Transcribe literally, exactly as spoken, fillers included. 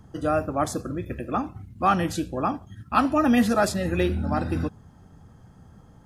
ஜாதகத்தை வாட்ஸ்அப் பண்ணி கேட்டுக்கலாம். வா நிகழ்ச்சிக்கு போகலாம். அன்பான மேஷராசினியர்களே, இந்த வாரத்தை